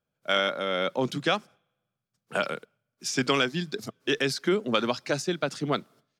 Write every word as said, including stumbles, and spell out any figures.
Euh, euh, en tout cas, euh, c'est dans la ville... De... Est-ce qu'on va devoir casser le patrimoine ?